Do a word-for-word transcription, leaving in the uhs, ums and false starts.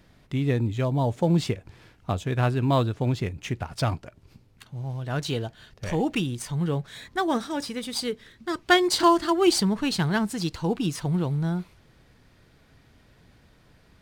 敌人你就要冒风险啊，所以他是冒着风险去打仗的。哦，了解了，投笔从戎。那我很好奇的就是，那班超他为什么会想让自己投笔从戎呢？